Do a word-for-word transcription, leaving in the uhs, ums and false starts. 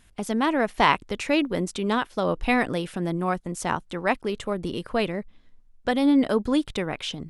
As a matter of fact, the trade winds do not flow apparently from the north and south directly toward the equator, but in an oblique direction.